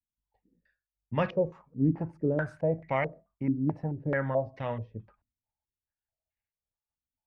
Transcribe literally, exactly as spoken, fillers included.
Much of Ricketts Glen State Park is within Fairmount Township.